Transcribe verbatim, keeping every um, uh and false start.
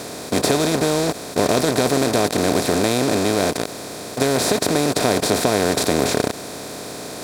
utility bill, or other government document with your name and new address. There are six main types of fire extinguisher.